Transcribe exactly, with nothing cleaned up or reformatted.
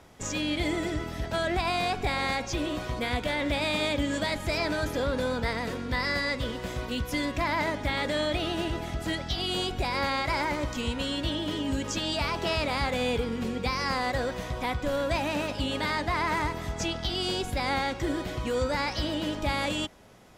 知る俺たち流れる汗もそのままにいつかたどり着いたら君に打ち明けられるだろう。たとえ今は小さく弱い太陽